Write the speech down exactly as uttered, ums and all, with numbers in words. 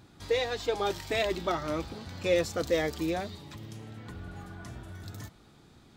Terra chamada terra de barranco, que é esta terra aqui, ó.